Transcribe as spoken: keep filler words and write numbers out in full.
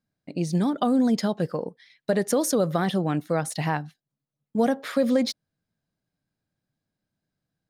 is not only topical, but it's also a vital one for us to have. What a privilege